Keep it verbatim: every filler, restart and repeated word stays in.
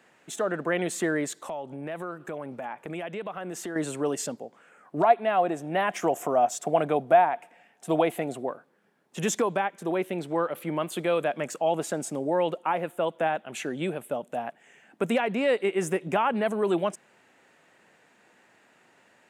we started a brand new series called Never Going Back. And the idea behind this series is really simple. Right now, it is natural for us to want to go back to the way things were. To just go back to the way things were a few months ago, that makes all the sense in the world. I have felt that. I'm sure you have felt that. But the idea is that God never really wants